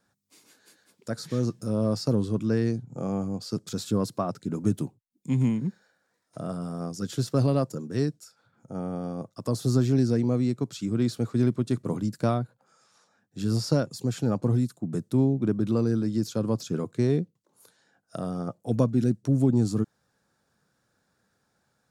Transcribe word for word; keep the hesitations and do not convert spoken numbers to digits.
tak jsme uh, se rozhodli uh, se přestěhovat zpátky do bytu. Mm-hmm. Uh, začali jsme hledat ten byt uh, a tam jsme zažili zajímavé jako příhody, jsme chodili po těch prohlídkách, že zase jsme šli na prohlídku bytu, kde bydleli lidi třeba dva, tři roky. Uh, oba byli původně z